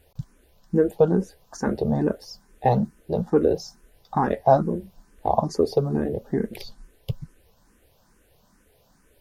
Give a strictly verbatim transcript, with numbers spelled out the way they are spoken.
Nymphalis, xanthomelas, and Nymphalis I album are also similar in appearance.